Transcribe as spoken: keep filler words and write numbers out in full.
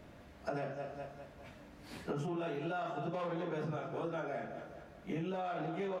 அதை ரசூலுல்லாஹ் எல்லா குதுபாவிலையும் பேசுறாங்க, ஓதுறாங்க. எல்லா நிகழ்வு